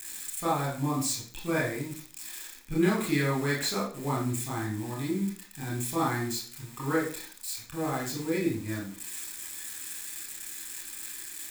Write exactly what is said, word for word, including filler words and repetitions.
five months of play, Pinocchio wakes up one fine morning and finds a great surprise awaiting him.